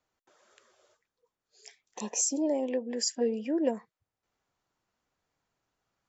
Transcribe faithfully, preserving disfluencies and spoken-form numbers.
как сильно я люблю свою юлю